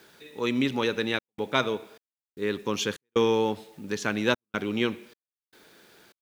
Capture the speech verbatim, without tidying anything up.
Hoy mismo ya tenía convocado el consejero de Sanidad una reunión